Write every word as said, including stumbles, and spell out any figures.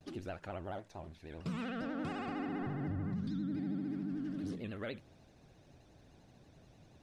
It gives that a kind of ragtime feel. In a reg